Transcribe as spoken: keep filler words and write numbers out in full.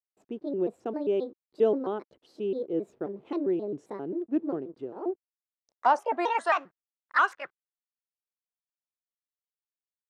speaking with somebody, Jill Mott. She is from Henry and Son. Good morning, Jill. Oscar Peterson. Oscar